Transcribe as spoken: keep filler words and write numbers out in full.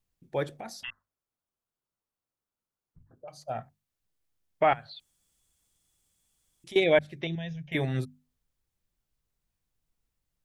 Pode passar, pode passar. Fácil. Que eu acho que tem mais o quê? Uns